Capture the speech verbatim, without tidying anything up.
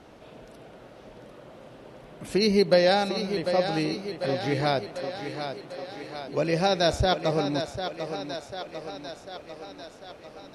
فيه بيان لفضل الجهاد، ولهذا ساقه